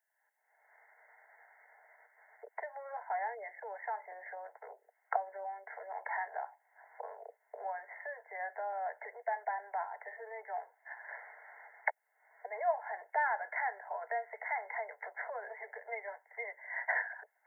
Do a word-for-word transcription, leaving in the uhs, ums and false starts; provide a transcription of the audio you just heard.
这部好像也是我上学的时候，就高中、初中看的。我我是觉得就一般般吧，就是那种没有很大的看头，但是看一看也不错的那个那种剧。